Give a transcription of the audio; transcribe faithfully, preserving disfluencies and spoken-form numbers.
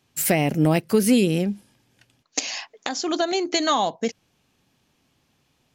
Inferno, è così? Assolutamente no, perché